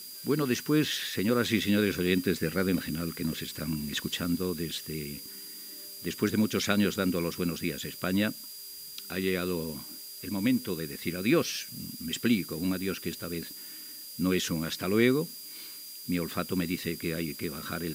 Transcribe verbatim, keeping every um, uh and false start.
Bueno, después, señoras y señores oyentes de Radio Nacional que nos están escuchando desde, después de muchos años dando los buenos días a España, ha llegado el momento de decir adiós. Me explico, un adiós que esta vez no es un hasta luego. Mi olfato me dice que hay que bajar el